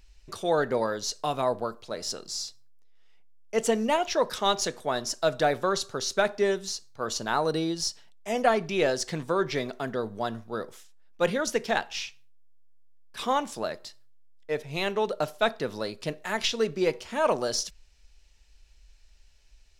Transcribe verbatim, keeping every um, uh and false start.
corridors of our workplaces. It's a natural consequence of diverse perspectives, personalities, and ideas converging under one roof. But here's the catch. Conflict, if handled effectively, can actually be a catalyst